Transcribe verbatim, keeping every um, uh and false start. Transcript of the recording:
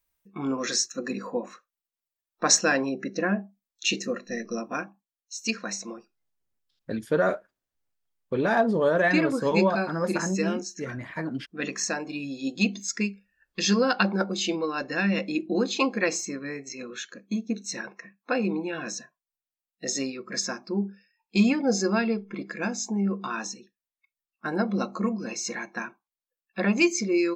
Множество грехов. Послание Петра, четвёртая глава, стих восьмой. الفرق كلها صغيرة يعني بس هو أنا بس عندي يعني حاجة مش. В Александрии Египетской жила одна очень молодая и очень красивая девушка, египтянка, по имени Аза. За ее красоту ее называли прекрасную Азой. Она была круглая сирота. Родители ее